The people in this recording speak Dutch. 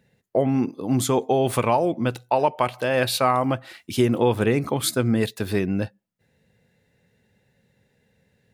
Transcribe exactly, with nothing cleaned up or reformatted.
om, om zo overal met alle partijen samen geen overeenkomsten meer te vinden.